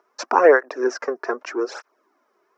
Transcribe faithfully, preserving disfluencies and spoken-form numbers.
aspired to this contemptuous